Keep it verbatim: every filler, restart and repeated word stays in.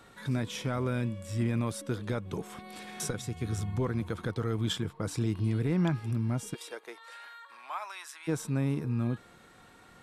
начала девяностых годов. Со всяких сборников, которые вышли в последнее время, масса всякой малоизвестной, но